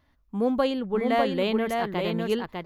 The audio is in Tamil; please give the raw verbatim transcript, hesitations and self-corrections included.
மும்பையில் உள்ள லேனர்ஸ் அகாடமியில்